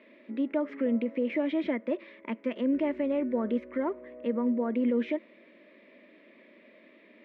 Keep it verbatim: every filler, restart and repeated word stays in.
detox green tea face ওয়াশের সাথে একটা এম ক্যাফেনের বডি স্ক্রাব এবং বডি লোশন